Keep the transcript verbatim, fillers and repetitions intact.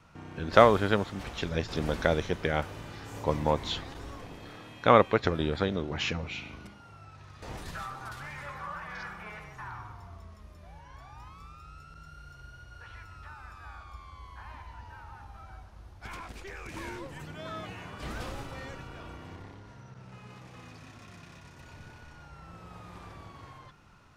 El sábado si hacemos un pinche live stream acá de G T A con mods. Cámara pues, chavalillos, ahí nos guachamos.